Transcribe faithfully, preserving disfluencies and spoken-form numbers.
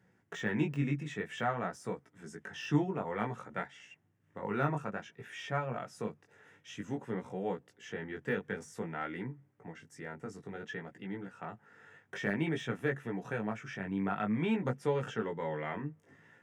כשאני גיליתי שאפשר לעשות, וזה קשור לעולם החדש, בעולם החדש אפשר לעשות שיווק ומכורות שהם יותר פרסונליים, כמו שציינת, זאת אומרת שהם מתאימים לך, כשאני משווק ומוכר משהו שאני מאמין בצורך שלו בעולם,